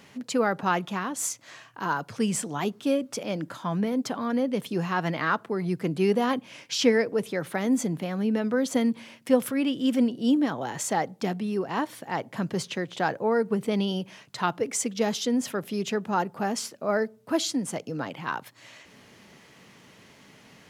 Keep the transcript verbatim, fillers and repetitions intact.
to our podcast. Uh, please like it and comment on it if you have an app where you can do that. Share it with your friends and family members, and feel free to even email us at w f at compass church dot org with any topic suggestions for future podcasts or questions that you might have.